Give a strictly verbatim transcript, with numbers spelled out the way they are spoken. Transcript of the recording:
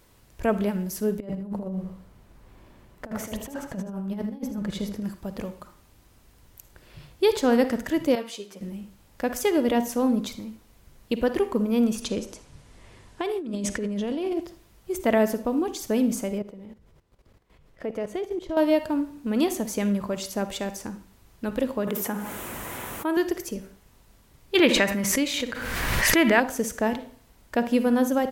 проблем на свою бедную голову, как в сердцах сказала мне одна из многочисленных подруг. Я человек открытый и общительный, как все говорят, солнечный, и подруг у меня не счесть. Они меня искренне жалеют и стараются помочь своими советами. Хотя с этим человеком мне совсем не хочется общаться, но приходится. Он детектив. Или частный сыщик, следак, сыскарь, как его назвать